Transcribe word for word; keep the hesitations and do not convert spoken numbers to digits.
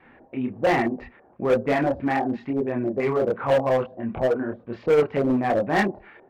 event where Dennis, Matt, and Steven, they were the co-hosts and partners facilitating that event.